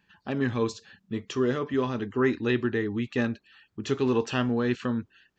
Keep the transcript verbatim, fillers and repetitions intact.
I'm your host, Nick Torrey. I hope you all had a great Labor Day weekend. We took a little time away from